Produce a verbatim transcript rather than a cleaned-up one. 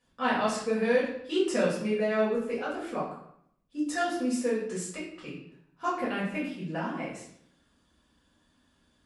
I ask the herd, he tells me they are with the other flock. He tells me so distinctly. How can I think he lies?